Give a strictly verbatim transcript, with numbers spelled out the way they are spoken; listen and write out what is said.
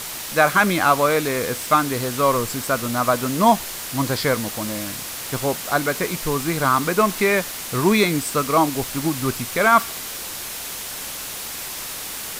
در همین اوایل اسفند هزار و سیصد و نود و نه منتشر میکنه که خب البته این توضیح رو هم بدم که روی اینستاگرام گفتگو دو تیکه رفت.